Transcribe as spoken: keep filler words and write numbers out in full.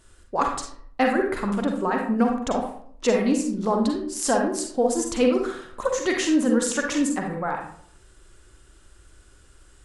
What? Every comfort of life knocked off? Journeys, London, servants, horses, table, contradictions and restrictions everywhere.